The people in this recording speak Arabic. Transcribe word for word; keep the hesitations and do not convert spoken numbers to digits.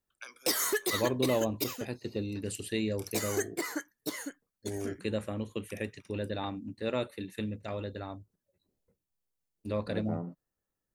فبرضه لو هنخش في حته الجاسوسيه وكده و... وكده، فهندخل في حته ولاد العم. انت ايه رايك في الفيلم بتاع ولاد العم اللي هو كريم ولاد عبد- عم.